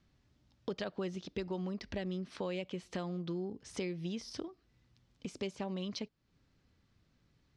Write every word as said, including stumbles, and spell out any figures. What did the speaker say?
Outra coisa que pegou muito para mim foi a questão do serviço, especialmente